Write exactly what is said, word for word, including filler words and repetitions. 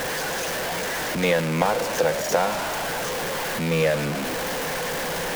ni en mar tractar, ni en